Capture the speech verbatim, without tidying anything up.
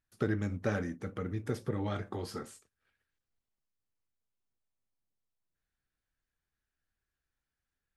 experimentar y te permites probar cosas.